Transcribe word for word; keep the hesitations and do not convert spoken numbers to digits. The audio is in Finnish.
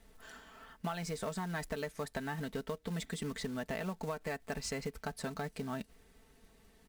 Mä olin siis osan näistä leffoista nähnyt jo tottumiskysymyksen myötä elokuvateatterissa ja sitten katsoin kaikki noin